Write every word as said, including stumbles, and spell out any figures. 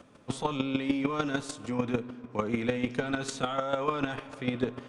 نصلي ونسجد وإليك نسعى ونحفد